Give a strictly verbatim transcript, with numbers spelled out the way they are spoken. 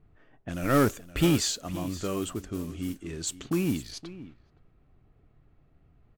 and on earth peace among those with whom he is pleased.